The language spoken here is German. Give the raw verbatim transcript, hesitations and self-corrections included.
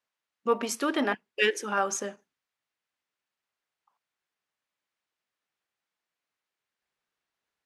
Wo bist du denn aktuell zu Hause?